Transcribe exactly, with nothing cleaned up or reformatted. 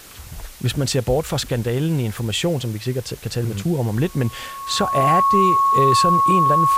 hvis man ser bort fra skandalen i Information, som vi sikkert kan tale med tur om om lidt, men så er det øh, sådan en eller anden